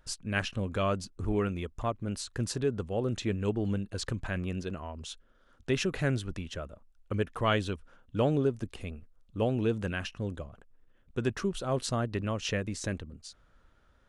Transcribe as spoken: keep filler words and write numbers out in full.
National Guards who were in the apartments considered the volunteer noblemen as companions in arms. They shook hands with each other, amid cries of, "Long live the King! Long live the National Guard!" But the troops outside did not share these sentiments.